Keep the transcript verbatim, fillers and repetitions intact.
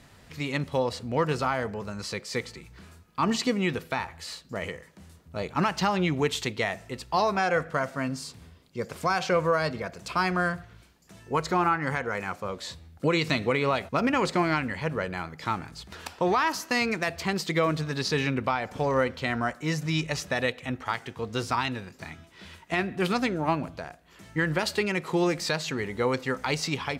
the Impulse more desirable than the six sixty. I'm just giving you the facts right here. Like, I'm not telling you which to get. It's all a matter of preference. You got the flash override, you got the timer. What's going on in your head right now, folks? What do you think? What do you like? Let me know what's going on in your head right now in the comments. The last thing that tends to go into the decision to buy a Polaroid camera is the aesthetic and practical design of the thing. And there's nothing wrong with that. You're investing in a cool accessory to go with your icy hype